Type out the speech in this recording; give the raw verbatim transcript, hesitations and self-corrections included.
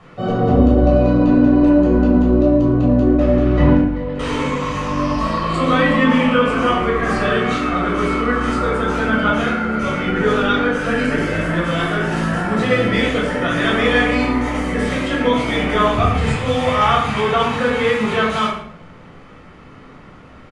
आप जिसको आप नोट डाउन करके मुझे अपना